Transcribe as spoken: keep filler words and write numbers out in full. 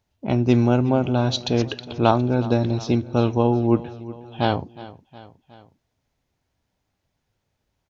And the murmur lasted longer than a simple vow would have.